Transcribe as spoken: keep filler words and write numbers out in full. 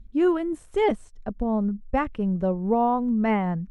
You insist upon backing the wrong man.